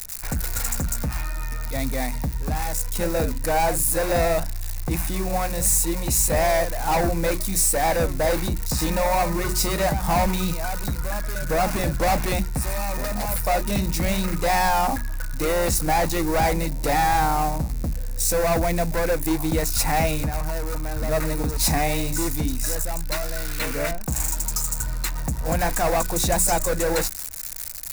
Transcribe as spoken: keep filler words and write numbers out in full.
Gang gang. Last killer Godzilla. If you wanna see me sad, I will make you sadder, baby. She know I'm richer than homie. Bumpin', bumpin', put my fucking dream down. There's magic writing it down. So I went and bought a V V S chain. Love niggas chains. V Vs. Yes, I'm ballin', nigga. Unakawa kushasako, there was